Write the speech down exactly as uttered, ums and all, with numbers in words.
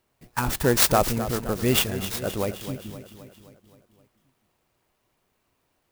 After stopping for provisions at Waikiki,